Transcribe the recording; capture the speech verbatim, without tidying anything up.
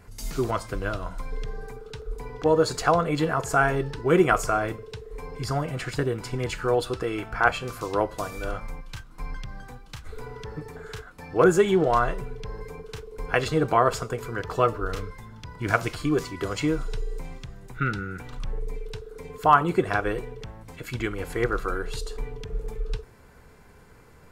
Who wants to know? Well, there's a talent agent outside, waiting outside. He's only interested in teenage girls with a passion for role-playing, though. What is it you want? I just need to borrow something from your club room. You have the key with you, don't you? Hmm. Fine, you can have it, if you do me a favor first.